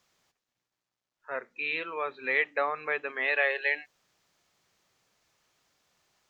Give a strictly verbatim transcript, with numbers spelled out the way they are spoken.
Her keel was laid down by the Mare Island.